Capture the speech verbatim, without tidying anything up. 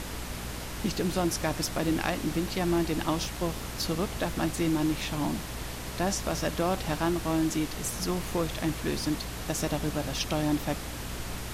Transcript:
Nicht umsonst gab es bei den alten Windjammern den Ausspruch, zurück darf mein Seemann nicht schauen. Das, was er dort heranrollen sieht, ist so furchteinflößend, dass er darüber das Steuern vergisst.